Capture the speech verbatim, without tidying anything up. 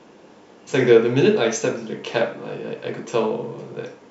it's like the the minute I stepped into the cab I I I could tell that